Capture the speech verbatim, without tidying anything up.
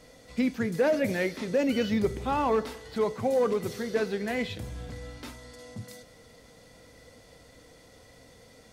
He predesignates you, then He gives you the power to accord with the predesignation.